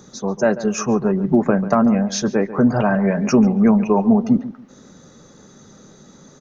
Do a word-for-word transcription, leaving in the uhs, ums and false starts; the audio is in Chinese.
所在之处的一部分当年是被昆特兰原住民用作墓地。